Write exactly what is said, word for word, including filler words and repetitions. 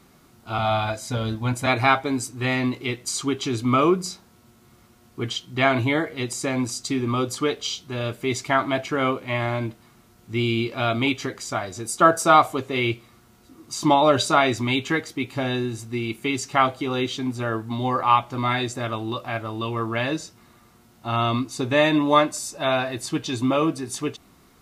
Uh, so once that happens, then it switches modes, which down here it sends to the mode switch the face count metro and the uh, matrix size. It starts off with a smaller size matrix because the face calculations are more optimized at a, at a lower res. Um, so then once uh, it switches modes, it switches